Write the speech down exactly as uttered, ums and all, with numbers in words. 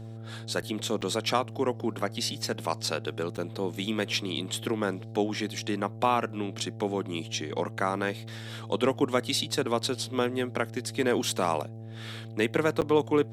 Zatímco do začátku roku dva tisíce dvacet byl tento výjimečný instrument použit vždy na pár dnů při povodních či orkánech, od roku dva tisíce dvacet jsme v něm prakticky neustále. Nejprve to bylo kvůli